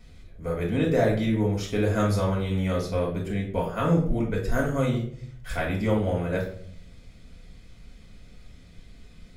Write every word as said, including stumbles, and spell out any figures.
و بدون درگیری با مشکل همزمانی نیازها بتونید با همون پول به تنهایی خرید یا معامله